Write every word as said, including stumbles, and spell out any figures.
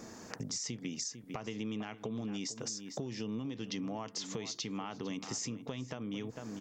de civis para eliminar comunistas, cujo número de mortes foi estimado entre cinquenta mil